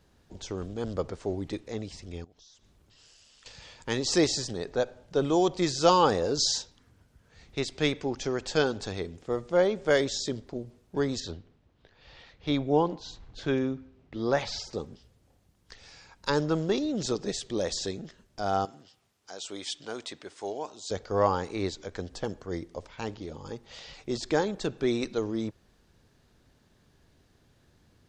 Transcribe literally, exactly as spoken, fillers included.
to remember before we do anything else. And it's this, isn't it, that the Lord desires his people to return to him for a very, very simple reason. He wants to bless them. And the means of this blessing, um, as we've noted before, Zechariah is a contemporary of Haggai, is going to be the re-